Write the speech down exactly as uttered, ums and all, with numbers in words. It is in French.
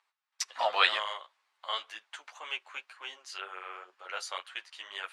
embrayé. Un, un des tout premiers quick wins, euh, bah là c'est un tweet qui m'y a